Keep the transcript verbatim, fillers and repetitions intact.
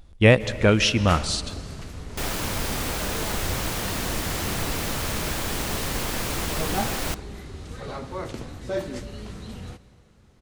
Yet go she must.